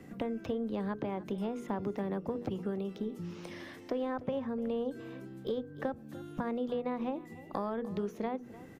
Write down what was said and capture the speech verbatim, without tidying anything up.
Important thing यहाँ पे आती है साबूदाना को भिगोने की। तो यहाँ पे हमने एक कप पानी लेना है और दूसरा